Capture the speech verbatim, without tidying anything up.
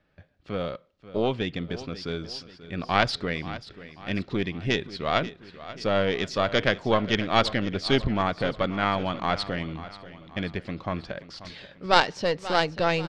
for all vegan businesses in ice cream, and including his, right? So it's like, okay, cool, I'm getting ice cream at the supermarket, but now I want ice cream in a different context. Right, so it's like going